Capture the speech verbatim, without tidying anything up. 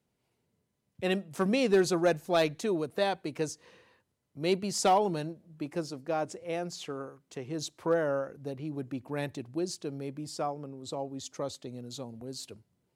And for me, there's a red flag too with that, because maybe Solomon, because of God's answer to his prayer that he would be granted wisdom, maybe Solomon was always trusting in his own wisdom.